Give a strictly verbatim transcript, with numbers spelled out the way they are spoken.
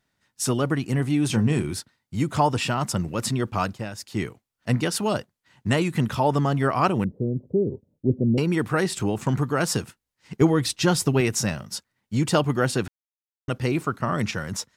Celebrity interviews or news, you call the shots on what's in your podcast queue. And guess what? Now you can call them on your auto insurance too with the Name Your Price tool from Progressive. It works just the way it sounds. You tell Progressive how to pay for car insurance,